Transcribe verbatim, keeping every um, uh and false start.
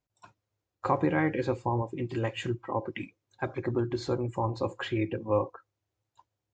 Copyright is a form of intellectual property applicable to certain forms of creative work.